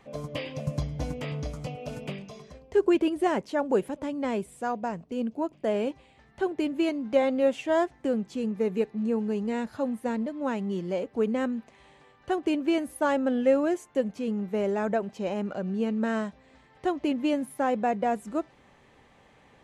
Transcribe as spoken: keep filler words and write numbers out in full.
Thưa quý thính giả, trong buổi phát thanh này, sau bản tin quốc tế, thông tin viên Daniel Scheff tường trình về việc nhiều người Nga không ra nước ngoài nghỉ lễ cuối năm. Thông tin viên Simon Lewis tường trình về lao động trẻ em ở Myanmar. Thông tin viên Saiba Dasgupta